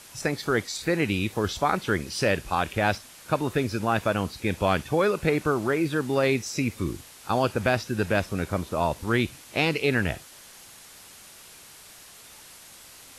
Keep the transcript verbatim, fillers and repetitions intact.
Thanks for Xfinity for sponsoring said podcast. A couple of things in life I don't skimp on. Toilet paper, razor blades, seafood. I want the best of the best when it comes to all three. And internet.